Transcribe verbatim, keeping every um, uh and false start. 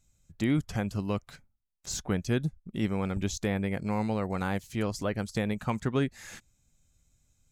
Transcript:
do tend to look squinted, even when I'm just standing at normal or when I feel like I'm standing comfortably.